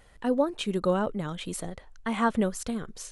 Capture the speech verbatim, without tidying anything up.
"I want you to go out now," she said. "I have no stamps."